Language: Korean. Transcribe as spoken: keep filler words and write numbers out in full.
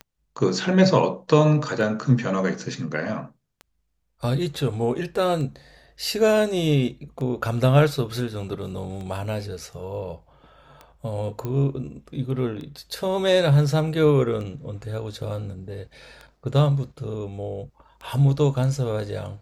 그 삶에서 어떤 가장 큰 변화가 있으신가요? 아, 있죠. 뭐 일단 시간이 그 감당할 수 없을 정도로 너무 많아져서 어, 그 이거를 처음에는 한 삼 개월은 은퇴하고 좋았는데 그다음부터 뭐 아무도 간섭하지 않고